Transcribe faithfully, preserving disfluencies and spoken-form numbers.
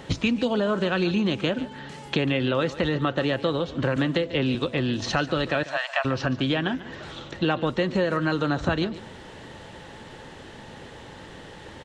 Distinto goleador de Gary Lineker, que en el oeste les mataría a todos, realmente el, el salto de cabeza de Carlos Santillana, la potencia de Ronaldo Nazario.